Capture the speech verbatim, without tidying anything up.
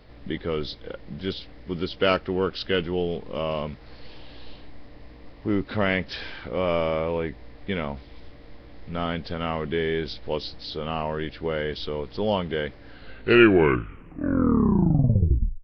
because just with this back to work schedule, um, we were cranked uh, like, you know, nine, ten hour days, plus it's an hour each way, so it's a long day. Anyway.